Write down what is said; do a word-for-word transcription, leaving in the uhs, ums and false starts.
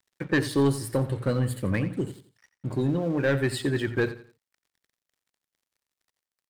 Pessoas estão tocando instrumentos, incluindo uma mulher vestida de preto.